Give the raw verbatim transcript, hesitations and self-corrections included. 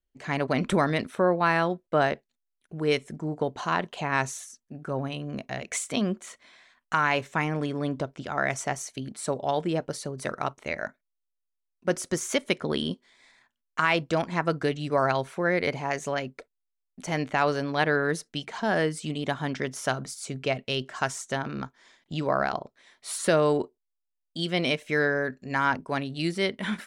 kind of went dormant for a while, but with Google Podcasts going uh, extinct, I finally linked up the R S S feed, so all the episodes are up there. But specifically, I don't have a good U R L for it. It has like ten thousand letters because you need one hundred subs to get a custom U R L. So even if you're not going to use it